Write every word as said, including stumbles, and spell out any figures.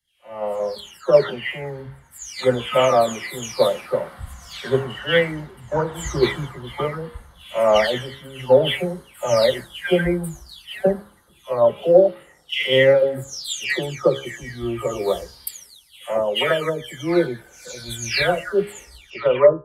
uh, self-esteem when it's not on the machine by itself. So this is very important to a piece of equipment. Uh, I just use motion, uh, it's spinning pinch, uh, pole, and the same truck that you use otherwise. Uh, what I like to do is, as a disaster, is I like